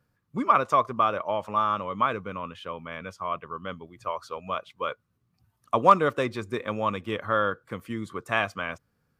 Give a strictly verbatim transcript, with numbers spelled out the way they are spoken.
we might have talked about it offline, or it might have been on the show, man. It's hard to remember. We talk so much, but I wonder if they just didn't want to get her confused with Taskmaster.